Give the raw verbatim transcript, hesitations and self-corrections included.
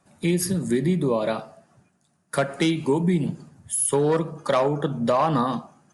ਇਸ ਵਿਧੀ ਦੁਆਰਾ ਖੱਟੀ ਗੋਭੀ ਨੂੰ ਸੋਰ ਕਰਾਊਟ ਦਾ ਨਾਂ